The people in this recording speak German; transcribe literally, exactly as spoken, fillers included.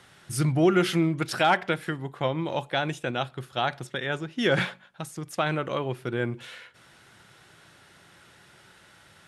symbolischen Betrag dafür bekommen, auch gar nicht danach gefragt. Das war eher so, hier, hast du zweihundert Euro für den